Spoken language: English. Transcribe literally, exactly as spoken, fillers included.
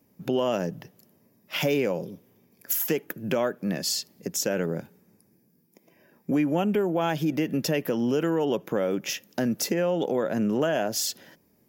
blood, hail, thick darkness, et cetera. We wonder why he didn't take a literal approach until or unless